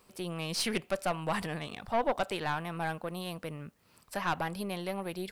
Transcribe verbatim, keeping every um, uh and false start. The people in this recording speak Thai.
จริงในชีวิตประจำวันอะไรเงี้ยเพราะปกติแล้วเนี่ยมารังโกนี่เองเป็นสถาบันที่เน้นเรื่อง ready